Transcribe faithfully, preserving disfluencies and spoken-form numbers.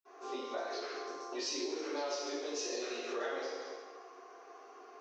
feedback. You see all of the mouse movements in any parameter.